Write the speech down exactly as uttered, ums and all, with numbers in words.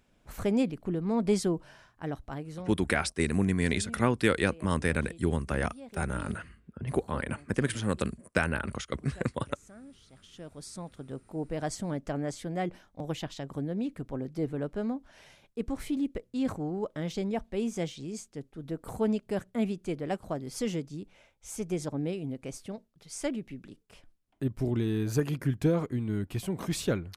Futucastiin. Mun nimi on Isak Rautio ja mä oon teidän juontaja tänään. Niin kuin aina. Mä tiedän, miksi mä sanotan tänään, koska chercheur au Centre de coopération internationale en recherche agronomique pour le développement, et pour Philippe Hiroux, ingénieur paysagiste, tous deux chroniqueurs invités de la Croix de ce jeudi, c'est désormais une question de salut public. Et pour les agriculteurs, une question cruciale.